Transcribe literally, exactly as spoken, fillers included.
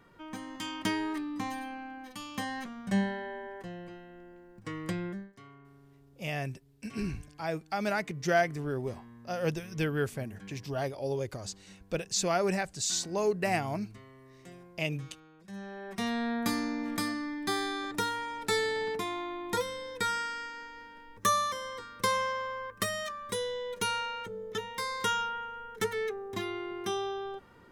And I, I mean, I could drag the rear wheel uh, or the, the rear fender, just drag it all the way across. But so I would have to slow down and